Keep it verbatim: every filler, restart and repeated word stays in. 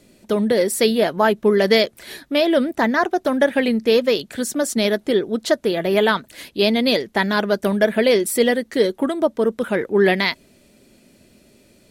தொண்டு செய்ய வாய்ப்புள்ளது. மேலும் தன்னார்வ தொண்டர்களின் தேவை கிறிஸ்துமஸ் நேரத்தில் உச்சத்தை அடையலாம். ஏனெனில் தன்னார்வ தொண்டர்களில் சிலருக்கு குடும்ப பொறுப்புகள் உள்ளன.